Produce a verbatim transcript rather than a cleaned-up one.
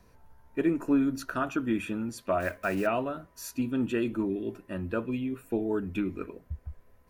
It includes contributions by Ayala, Stephen Jay Gould, and W. Ford Doolittle.